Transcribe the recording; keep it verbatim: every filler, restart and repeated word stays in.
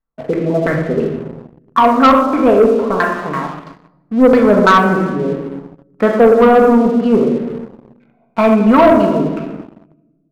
State University. I hope today's podcast really reminds you that the world needs you, and you're unique